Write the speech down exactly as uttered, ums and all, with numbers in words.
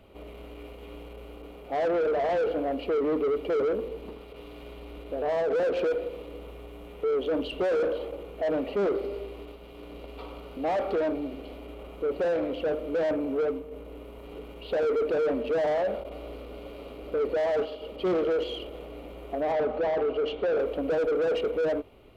I realize, and I'm sure you do too, that our worship is in spirit and in truth, not in the things that men would say that they enjoy, because Jesus and our God is a spirit, and they that worship him